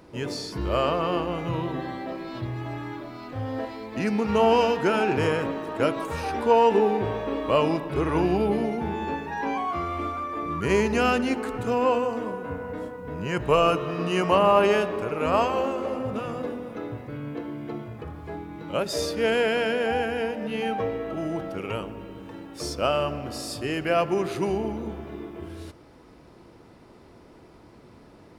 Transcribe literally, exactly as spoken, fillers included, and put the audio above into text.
Не стану. И много лет, как в школу поутру, меня никто не поднимает рано. Осенним утром сам себя бужу.